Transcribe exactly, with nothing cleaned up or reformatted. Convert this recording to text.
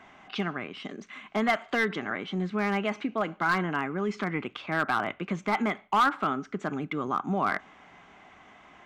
generations. And that third generation is when I guess people like Brian and I really started to care about it, because that meant our phones could suddenly do a lot more.